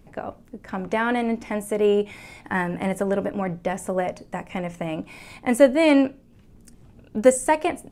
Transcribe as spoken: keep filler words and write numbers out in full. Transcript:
Go. Come down in intensity, um, and it's a little bit more desolate, that kind of thing. And so then the second